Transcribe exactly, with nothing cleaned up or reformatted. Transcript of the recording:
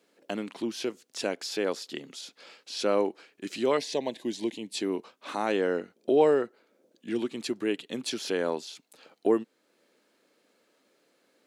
and inclusive tech sales teams. So if you're someone who's looking to hire, or you're looking to break into sales, or